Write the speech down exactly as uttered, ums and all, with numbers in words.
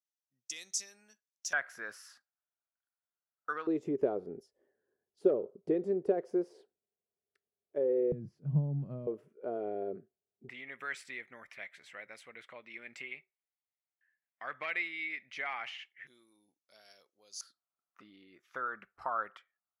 Denton, Texas, early two thousands. So, Denton, Texas is home of uh, the University of North Texas, right? That's what it's called, the U N T. Our buddy Josh, who uh, was the third part